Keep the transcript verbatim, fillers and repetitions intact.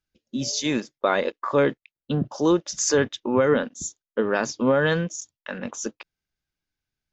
issued by a court include search warrants, arrest warrants, and execution